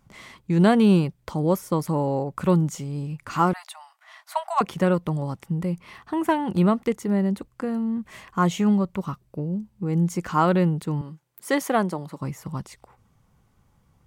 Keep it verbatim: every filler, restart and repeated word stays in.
유난히 더웠어서 그런지 가을에 좀 손꼽아 기다렸던 것 같은데 항상 이맘때쯤에는 조금 아쉬운 것도 같고 왠지 가을은 좀 쓸쓸한 정서가 있어가지고